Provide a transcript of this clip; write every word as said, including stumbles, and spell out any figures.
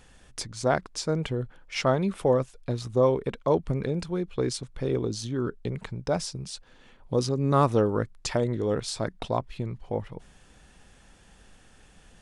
its exact center shining forth as though it opened into a place of pale azure incandescence, was another rectangular cyclopean portal.